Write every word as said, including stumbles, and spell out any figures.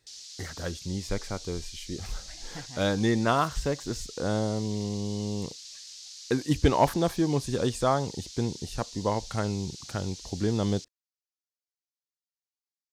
Ja, da ich nie Sex hatte, ist es schwierig. äh, nee, nach Sex ist, ähm, also ich bin offen dafür, muss ich ehrlich sagen. Ich bin, ich habe überhaupt kein, kein Problem damit.